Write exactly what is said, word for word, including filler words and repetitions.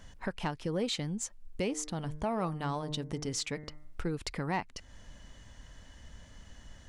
Her calculations, based on a thorough knowledge of the district, proved correct.